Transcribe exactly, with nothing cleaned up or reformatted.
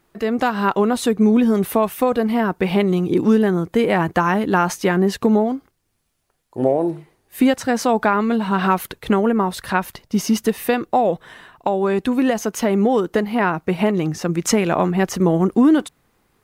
Dem, der har undersøgt muligheden for at få den her behandling i udlandet, det er dig, Lars Stjernes. Godmorgen. Godmorgen. fireogtres år gammel, har haft knoglemarvskræft de sidste fem år, og øh, du vil altså tage imod den her behandling, som vi taler om her til morgen, uden at